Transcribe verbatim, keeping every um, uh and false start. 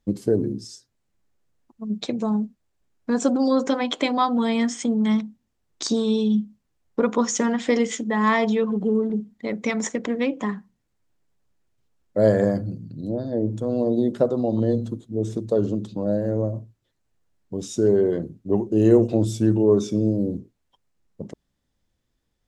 muito feliz. Hum, Que bom. Não é todo mundo também que tem uma mãe assim, né? Que proporciona felicidade e orgulho. Te- Temos que aproveitar. É, né? Então ali, cada momento que você está junto com ela, você, eu, eu consigo assim